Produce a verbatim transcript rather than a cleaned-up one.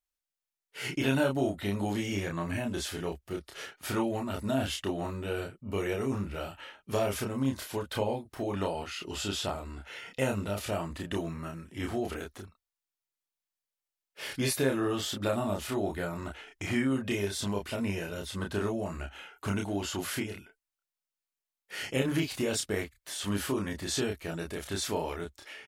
I den här boken går vi igenom händelseförloppet från att närstående börjar undra varför de inte får tag på Lars och Susanne ända fram till domen i hovrätten. Vi ställer oss bland annat frågan hur det som var planerat som ett rån kunde gå så fel. En viktig aspekt som vi funnit i sökandet efter svaret